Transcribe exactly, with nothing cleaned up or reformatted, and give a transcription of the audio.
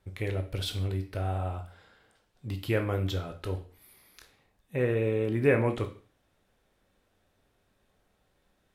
anche la personalità di chi ha mangiato. E l'idea è molto